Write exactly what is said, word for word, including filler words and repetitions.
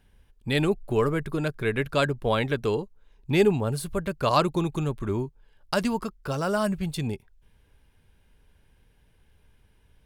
నేను కూడబెట్టుకున్న credit card పాయింట్లతో నేను మనసుపడ్డ కారు కొనుక్కున్నప్పుడు అది ఒక కలలా అనిపించింది.